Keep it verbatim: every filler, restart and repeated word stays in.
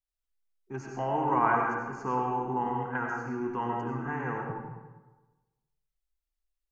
It's alright so long as you don't inhale.